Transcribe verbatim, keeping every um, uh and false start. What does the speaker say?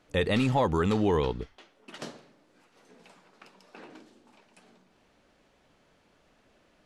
at any harbor in the world.